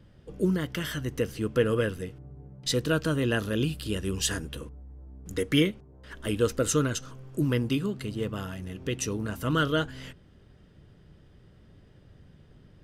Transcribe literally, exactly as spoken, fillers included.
una caja de terciopelo verde. Se trata de la reliquia de un santo. De pie hay dos personas, un mendigo que lleva en el pecho una zamarra